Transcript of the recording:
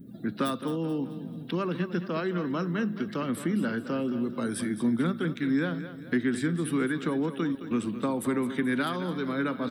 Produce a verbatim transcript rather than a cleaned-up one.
Estaba todo, toda la gente estaba ahí normalmente, estaba en fila, estaba con gran tranquilidad, ejerciendo su derecho a voto y los resultados fueron generados de manera pacífica.